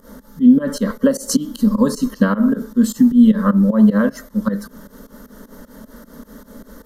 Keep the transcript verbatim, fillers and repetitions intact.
Une matière plastique recyclable peut subir un broyage pour être